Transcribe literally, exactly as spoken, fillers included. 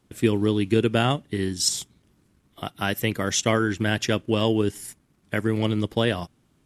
I feel really good about is I think our starters match up well with everyone in the playoff.